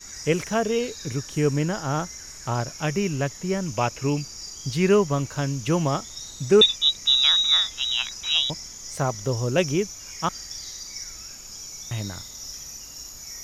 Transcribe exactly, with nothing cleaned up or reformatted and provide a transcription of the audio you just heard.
ᱮᱞᱠᱷᱟ ᱨᱮ ᱨᱩᱠᱷᱤᱭᱟᱹ ᱢᱮᱱᱟᱜᱼᱟ ᱟᱨ ᱟᱹᱰᱤ ᱞᱟᱹᱠᱛᱤᱭᱟᱱ ᱵᱟᱛᱷᱨᱩᱢ, ᱡᱤᱨᱟᱹᱣ ᱵᱟᱝᱠᱷᱟᱱ ᱡᱚᱢᱟᱜ, ᱫᱟᱹᱲ ᱥᱟᱵ ᱫᱚᱦᱚ ᱞᱟᱹᱜᱤᱫ ᱛᱟᱦᱮᱱᱟ ᱾